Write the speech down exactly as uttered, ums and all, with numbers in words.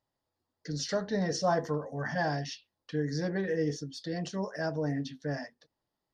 Constructing a cipher or hash to exhibit a substantial avalanche effect.